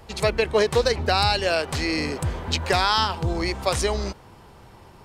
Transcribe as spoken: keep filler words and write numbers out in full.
A gente vai percorrer toda a Itália de, de carro e fazer um